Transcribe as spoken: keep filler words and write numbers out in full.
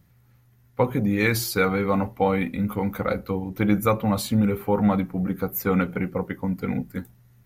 Poche di esse avevano poi, in concreto, utilizzato una simile forma di pubblicazione per i propri contenuti.